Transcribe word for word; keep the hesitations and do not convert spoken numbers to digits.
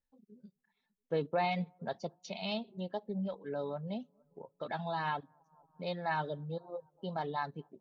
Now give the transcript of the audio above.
Về brand nó chặt chẽ như các thương hiệu lớn ấy của cậu đang làm, nên là gần như khi mà làm thì cũng